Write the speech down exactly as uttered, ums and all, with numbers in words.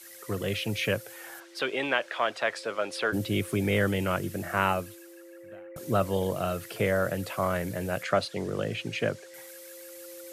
relationship. So in that context of uncertainty, if we may or may not even have that level of care and time and that trusting relationship,